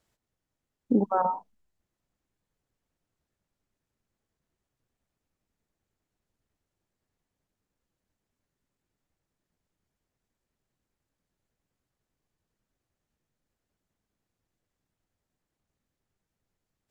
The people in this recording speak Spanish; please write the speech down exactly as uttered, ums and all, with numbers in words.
Guau.